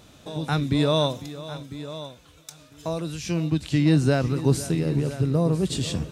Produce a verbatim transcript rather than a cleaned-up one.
انبیا آرزوشون بود که یه ذره قصه ابی عبدالله رو بچشن.